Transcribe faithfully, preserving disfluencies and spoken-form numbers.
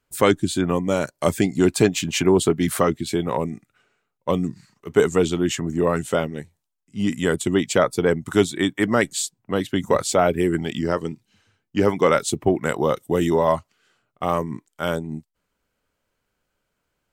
focusing on that, I think your attention should also be focusing on on a bit of resolution with your own family. You, you know, to reach out to them, because it, it makes makes me quite sad hearing that you haven't you haven't got that support network where you are, um, and